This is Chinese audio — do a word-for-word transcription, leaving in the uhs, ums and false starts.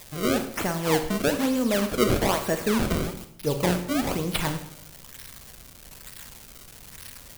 想为听众朋友们介绍的分析有关不寻常。